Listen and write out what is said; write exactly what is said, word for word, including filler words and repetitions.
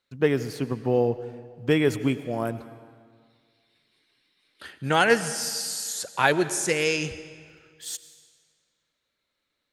As big as the Super Bowl, big as week one. Not as, I would say,